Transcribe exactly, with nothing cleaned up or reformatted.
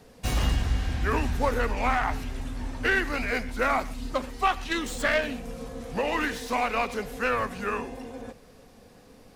You put him last, even in death. The fuck you say? Moody saw us in fear of you.